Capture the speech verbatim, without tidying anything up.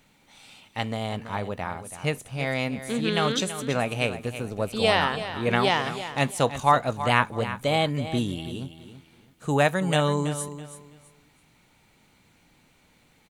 And then I would ask his parents, mm-hmm. you know, just to be like, hey, this is what's going yeah. on, you know? Yeah. And so part of that would then be whoever knows